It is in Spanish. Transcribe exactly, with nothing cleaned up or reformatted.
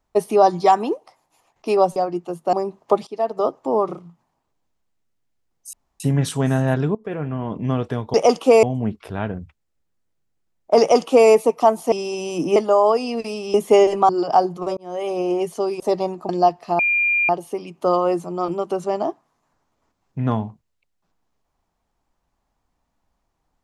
festival Jamming, que iba hacia ahorita, está muy por Girardot, por Sí me suena de algo, pero no, no lo tengo como el que, muy claro. el, el que se canceló y, y, lo- y- y se demandó al, al dueño de eso y se en, como en la cárcel y todo eso, ¿no, no te suena? No,